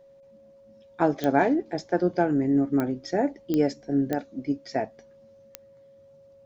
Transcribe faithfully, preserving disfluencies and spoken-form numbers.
El treball està totalment normalitzat i estandarditzat.